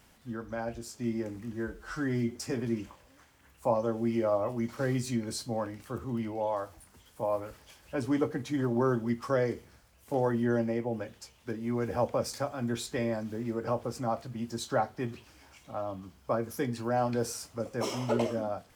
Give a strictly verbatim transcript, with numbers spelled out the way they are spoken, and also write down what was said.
your majesty and your creativity. Father, we uh, we praise you this morning for who you are, Father. As we look into your word, we pray for your enablement, that you would help us to understand, that you would help us not to be distracted um, by the things around us, but that we would uh,